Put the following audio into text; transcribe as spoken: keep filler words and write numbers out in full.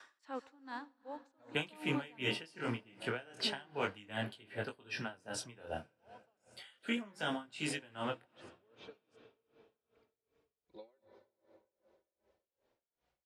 یا اینکه فیلم‌های وی اچ اس رو میدید که بعد از چند بار دیدن کیفیت خودشون از دست میدادن. توی اون زمان چیزی به نام